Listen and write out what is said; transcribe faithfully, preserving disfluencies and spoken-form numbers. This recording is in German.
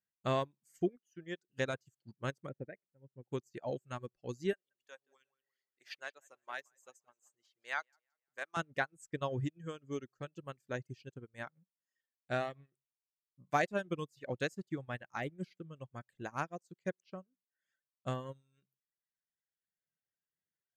Ähm, funktioniert relativ gut. Manchmal ist er weg, da muss man kurz die Aufnahme pausieren, wiederholen. Ich schneide das dann meistens, dass man es nicht merkt. Wenn man ganz genau hinhören würde, könnte man vielleicht die Schnitte bemerken. Ähm, weiterhin benutze ich Audacity, um meine eigene Stimme nochmal klarer zu capturen. Ähm,